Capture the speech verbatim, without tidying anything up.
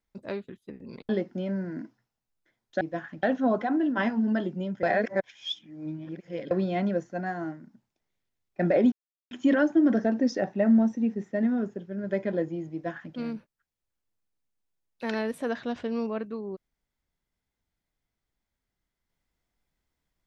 قوي في الفيلم. الاتنين بيضحك. عارف هو كمل معاهم هما الاتنين في يعني قوي يعني. بس انا كان بقالي كتير اصلا ما دخلتش افلام مصري في السينما، بس الفيلم ده كان لذيذ بيضحك يعني. مم. انا لسه داخله فيلم برضو